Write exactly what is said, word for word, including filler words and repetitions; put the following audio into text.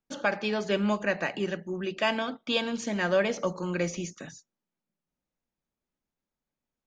Los partidos Demócrata y Republicano tienen senadores o congresistas.